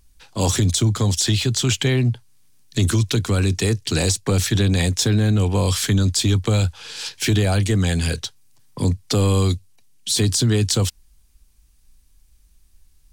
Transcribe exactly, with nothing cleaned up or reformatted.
auch in Zukunft sicherzustellen, in guter Qualität, leistbar für den Einzelnen, aber auch finanzierbar für die Allgemeinheit. Und da setzen wir jetzt auf